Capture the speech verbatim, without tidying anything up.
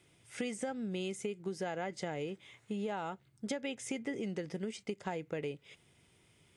Prism में से गुजारा जाए या जब एक सिद्ध इंद्रधनुष दिखाई पड़े।